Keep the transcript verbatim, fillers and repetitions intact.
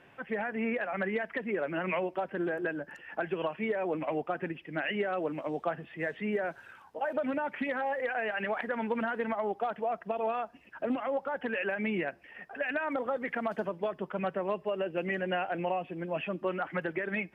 في هذه العمليات كثيرة من المعوقات الجغرافية والمعوقات الاجتماعية والمعوقات السياسية، وأيضا هناك فيها يعني واحدة من ضمن هذه المعوقات وأكبرها المعوقات الإعلامية. الإعلام الغربي كما تفضلت وكما تفضل زميلنا المراسل من واشنطن أحمد القرني